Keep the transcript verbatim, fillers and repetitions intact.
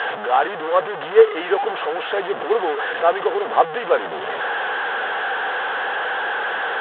গাড়ি ধোয়াতে গিয়ে এইরকম সমস্যায় যে পড়বো তা আমি কখনো ভাবতেই পারিনি।